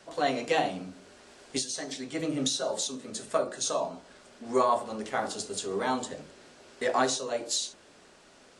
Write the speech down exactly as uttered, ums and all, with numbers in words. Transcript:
playing a game is essentially giving himself something to focus on rather than the characters that are around him. It isolates